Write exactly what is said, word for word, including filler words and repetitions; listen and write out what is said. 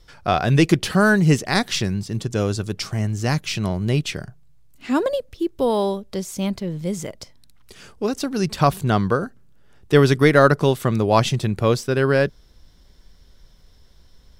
Uh, and they could turn his actions into those of a transactional nature. How many people does Santa visit? Well, that's a really tough number. There was a great article from the Washington Post that I read.